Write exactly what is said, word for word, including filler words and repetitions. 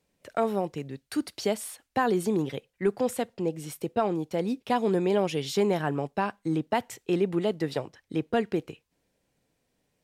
inventé de toutes pièces par les immigrés. Le concept n'existait pas en Italie car on ne mélangeait généralement pas les pâtes et les boulettes de viande, les polpette.